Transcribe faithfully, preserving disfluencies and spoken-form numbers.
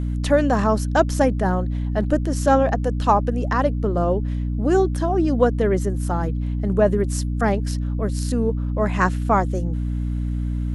turn the house upside down, and put the cellar at the top and the attic below, we'll tell you what there is inside and whether it's francs or sous or half farthing.